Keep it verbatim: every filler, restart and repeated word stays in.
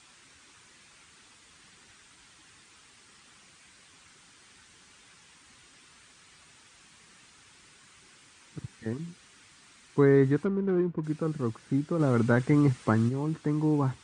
Ok. Pues yo también le doy un poquito al rockcito. La verdad que en español tengo bastante